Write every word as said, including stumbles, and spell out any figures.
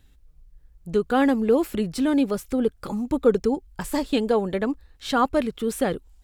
దుకాణంలో ఫ్రిజ్లోని వస్తువులు కంపు కొడుతూ, అసహ్యంగా ఉండడం షాపర్లు చూశారు.